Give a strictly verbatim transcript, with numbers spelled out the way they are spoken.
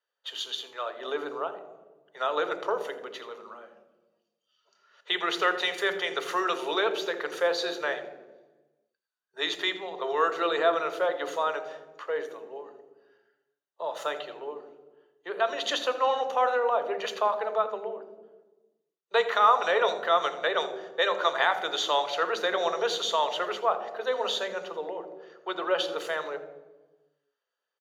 Just as you're like, you're living right. You're not living perfect, but you're living right. Hebrews thirteen fifteen, the fruit of lips that confess his name. These people, the words really have an effect. You'll find it. Praise the Lord. Oh, thank you, Lord. I mean, it's just a normal part of their life. They're just talking about the Lord. They come and they don't come and they don't they don't come after the song service. They don't want to miss the song service. Why? Because they want to sing unto the Lord with the rest of the family.